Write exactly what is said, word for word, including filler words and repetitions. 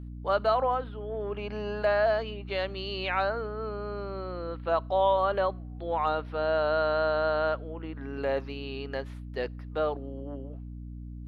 وبرزوا لله جميعا فقال الضعفاء للذين استكبروا